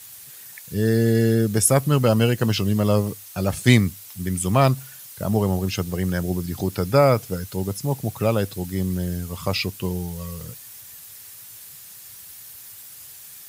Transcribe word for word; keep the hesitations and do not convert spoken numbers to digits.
בסאטמר באמריקה משלמים עליו אלפים במזומן, כאמור הם אומרים שהדברים נאמרו בבדיחות הדעת, והאתרוג עצמו, כמו כלל האתרוגים, רכש אותו